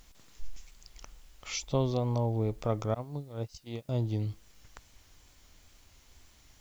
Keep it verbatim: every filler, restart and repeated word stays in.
что за новые программы россия один